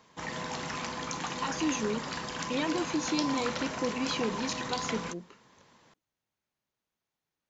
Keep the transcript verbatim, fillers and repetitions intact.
À ce jour, rien d'officiel n'a été produit sur disque par ces groupes.